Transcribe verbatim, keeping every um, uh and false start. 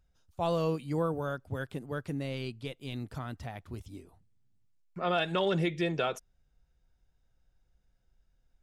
follow your work, where can where can they get in contact with you? I'm at nolan higdon dot